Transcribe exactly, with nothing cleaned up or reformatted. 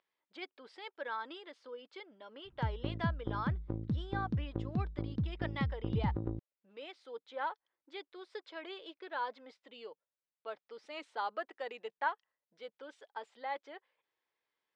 जे तुसें परानी रसोई च नमीं टाइलें दा मिलान कि'यां बेजोड़ तरीके कन्नै करी लेआ। में सोचेआ जे तुस छड़े इक राजमिस्त्री ओ, पर तुसें साबत करी दित्ता जे तुस असलै च